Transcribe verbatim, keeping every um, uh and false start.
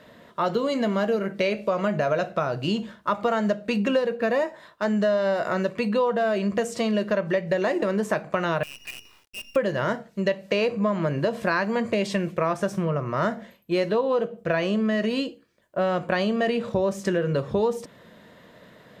அதுவும் இந்த மாதிரி ஒரு டேப்பாமல் டெவலப் ஆகி அப்புறம் அந்த பிக்கில் இருக்கிற அந்த அந்த பிக்கோட இன்டெஸ்டைனில் இருக்கிற பிளட்டெல்லாம் இதை வந்து சக் பண்ண ஆரம்பி. இப்படி தான் இந்த டேப் பாம் வந்து ஃப்ராக்மெண்டேஷன் ப்ராசஸ் மூலமாக ஏதோ ஒரு ப்ரைமரி ப்ரைமரி ஹோஸ்டிலிருந்து ஹோஸ்ட்